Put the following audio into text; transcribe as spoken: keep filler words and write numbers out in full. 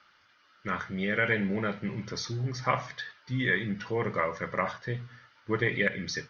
Nach mehreren Monaten Untersuchungshaft, die er in Torgau verbrachte, wurde er im September